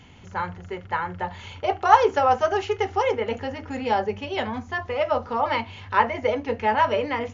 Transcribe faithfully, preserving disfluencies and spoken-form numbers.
sessanta settanta. E poi insomma sono uscite fuori delle cose curiose che io non sapevo, come ad esempio che a Ravenna il